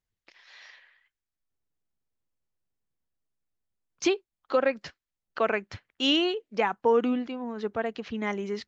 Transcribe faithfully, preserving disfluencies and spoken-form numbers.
Sí, correcto, correcto. Y ya por último, José, para que finalices